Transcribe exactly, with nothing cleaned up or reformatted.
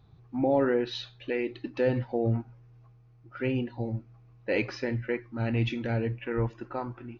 Morris played Denholm Reynholm, the eccentric managing director of the company.